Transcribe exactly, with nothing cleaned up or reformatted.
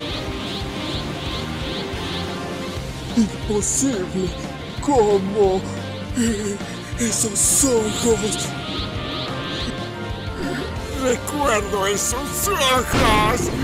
¡Imposible! ¿Cómo? Eh, ¡Esos ojos! ¡Recuerdo esos ojos!